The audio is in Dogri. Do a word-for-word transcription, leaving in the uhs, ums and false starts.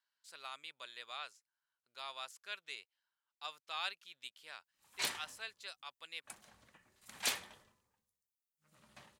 सलामी बल्लेबाज गावस्कर दे अवतार गी दिक्खेआ ते असल च अपने